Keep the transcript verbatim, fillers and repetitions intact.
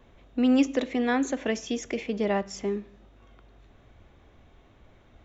министр финансов российской федерации